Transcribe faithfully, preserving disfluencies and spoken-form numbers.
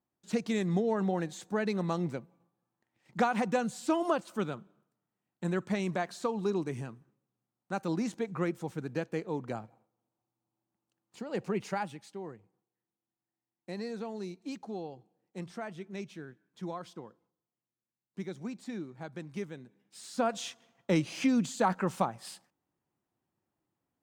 taking in more and more, and it's spreading among them. God had done so much for them, and they're paying back so little to him. Not the least bit grateful for the debt they owed God. It's really a pretty tragic story. And it is only equal in tragic nature to our story, because we too have been given such a huge sacrifice